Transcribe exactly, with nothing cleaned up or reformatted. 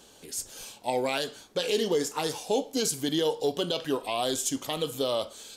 All right, but anyways, I hope this video opened up your eyes to kind of the